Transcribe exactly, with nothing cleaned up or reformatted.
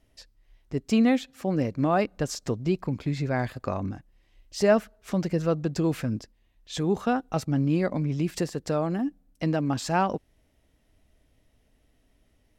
De tieners vonden het mooi dat ze tot die conclusie waren gekomen. Zelf vond ik het wat bedroevend. Zwoegen als manier om je liefde te tonen en dan massaal op